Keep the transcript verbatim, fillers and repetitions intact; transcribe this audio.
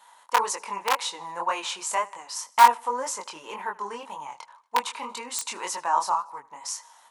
There was a conviction in the way she said this, and a felicity in her believing it, which conduced to Isabel's awkwardness.